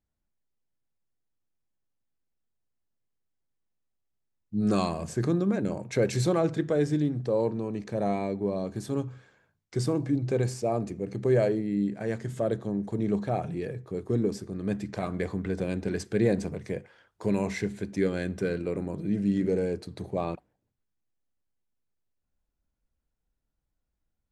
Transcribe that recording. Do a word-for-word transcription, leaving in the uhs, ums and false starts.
No, secondo me no. Cioè, ci sono altri paesi lì intorno, Nicaragua, che sono, che sono più interessanti perché poi hai, hai a che fare con, con i locali, ecco, e quello secondo me ti cambia completamente l'esperienza perché conosci effettivamente il loro modo di vivere e tutto quanto.